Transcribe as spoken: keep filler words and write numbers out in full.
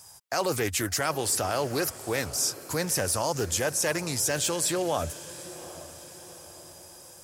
Elevate your travel style with Quince. Quince has all the jet-setting essentials you'll want